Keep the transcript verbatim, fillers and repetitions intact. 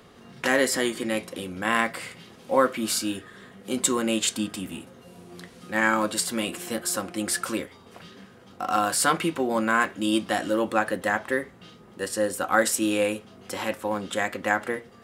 That is how you connect a Mac or P C into an H D T V. Now, just to make th some things clear, uh, some people will not need that little black adapter that says the R C A to headphone jack adapter.